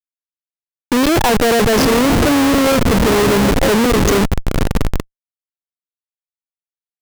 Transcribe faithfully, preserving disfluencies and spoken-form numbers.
ni agaragaza umwete wiwe kugira ngo mukomeze